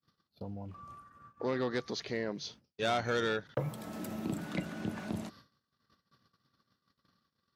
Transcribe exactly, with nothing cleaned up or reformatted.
Someone. I'm gonna go get those cams. Yeah, I heard her.